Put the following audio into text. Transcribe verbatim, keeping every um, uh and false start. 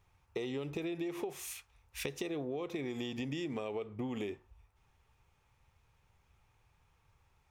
e yontere nde fof feccere wotere leydi ndi ma wat duule